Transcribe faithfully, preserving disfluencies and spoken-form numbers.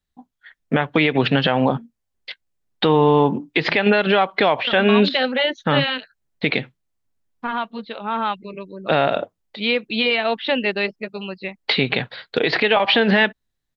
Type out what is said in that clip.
मैं आपको ये पूछना चाहूंगा। तो इसके अंदर जो आपके तो ऑप्शंस। Mount Everest. हाँ, ठीक है। हाँ हाँ पूछो, हाँ हाँ बोलो बोलो। अ, ये ये ऑप्शन दे दो इसके तो मुझे। ठीक है। तो इसके जो ऑप्शंस हैं,